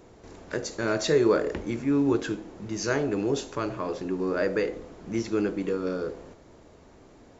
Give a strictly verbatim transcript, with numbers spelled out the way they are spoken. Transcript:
I t~ uh I tell you what if you were to design the most fun house in the world I bet this gonna be the